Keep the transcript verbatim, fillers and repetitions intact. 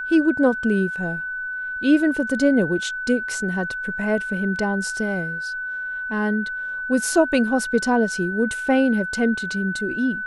He would not leave her, even for the dinner which Dixon had prepared for him downstairs, and, with sobbing hospitality, would fain have tempted him to eat.